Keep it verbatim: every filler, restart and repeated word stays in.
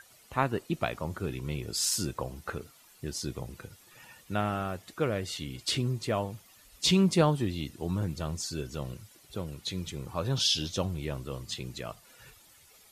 他的一百公克里面有四公克，有四公克。那过来是青椒，青椒就是我们很常吃的这种这种青椒，好像时钟一样这种青椒。